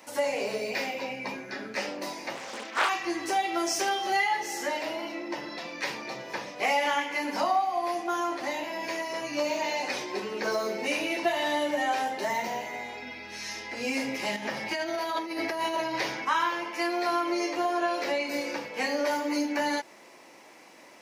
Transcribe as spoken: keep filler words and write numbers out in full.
I can take myself dancing, and I can hold my hand, yeah. You love me better than you can. Can love me better, I can love me better, baby. Can love me better.